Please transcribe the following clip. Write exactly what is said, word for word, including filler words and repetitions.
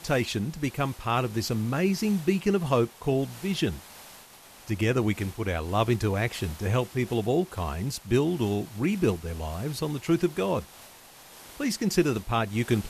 invitation to become part of this amazing beacon of hope called Vision. Together we can put our love into action to help people of all kinds build or rebuild their lives on the truth of God. Please consider the part you can play